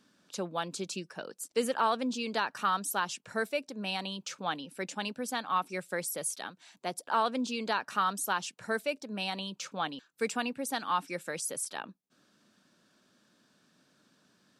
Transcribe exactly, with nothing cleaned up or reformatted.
to one to two coats. Visit oliveandjune.com slash perfectmanny20 for twenty percent off your first system. That's oliveandjune.com slash perfectmanny20 for twenty percent off your first system.